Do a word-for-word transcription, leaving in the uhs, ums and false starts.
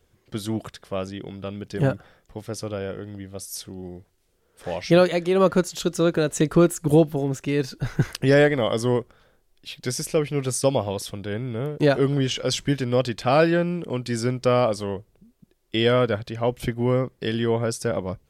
besucht quasi, um dann mit dem ja. Professor da ja irgendwie was zu forschen. Genau, geh nochmal kurz einen Schritt zurück und erzähl kurz grob, worum es geht. Ja, ja, genau. Also ich, das ist, glaube ich, nur das Sommerhaus von denen, ne? Ja. Irgendwie, es spielt in Norditalien und die sind da, also er, der hat die Hauptfigur, Elio heißt der, aber